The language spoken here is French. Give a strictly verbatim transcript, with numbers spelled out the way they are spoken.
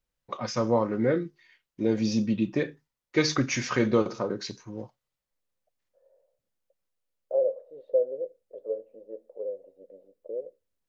à savoir le même, l'invisibilité, qu'est-ce que tu ferais d'autre avec ce pouvoir? Alors, si jamais je dois utiliser pour l'invisibilité,